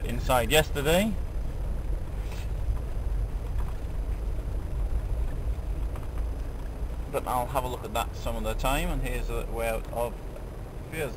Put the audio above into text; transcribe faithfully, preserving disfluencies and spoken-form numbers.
inside yesterday. But I'll have a look at that some other time, and here's a way out of